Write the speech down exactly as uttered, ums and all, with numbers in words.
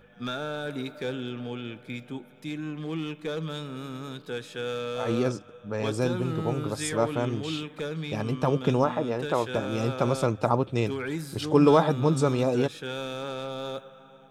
مالك الملك تؤتي الملك من تشاء هي ما هي زي البينج بونج، بس وتنزع بقى فاهم مش الملك يعني انت ممكن واحد، ممن يعني انت ما بتاع يعني انت مثلا تشاء بتلعبوا اتنين، مش تعز كل واحد ملزم من ي- تشاء